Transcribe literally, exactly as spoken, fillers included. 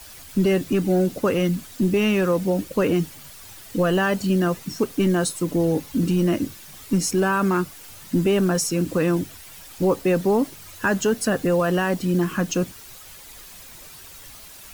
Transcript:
nder ibonko'en be yorobonko'en wala diina fuɗɗi nastugo diina islama be masinko'en woɓɓe bo ha jotta ɓe wala diina ha jotta